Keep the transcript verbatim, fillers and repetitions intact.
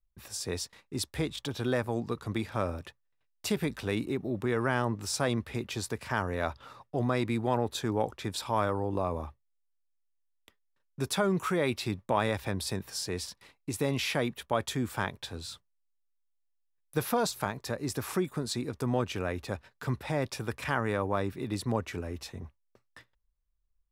emphasis is pitched at a level that can be heard. Typically, it will be around the same pitch as the carrier, or maybe one or two octaves higher or lower. The tone created by F M synthesis is then shaped by two factors. The first factor is the frequency of the modulator compared to the carrier wave it is modulating.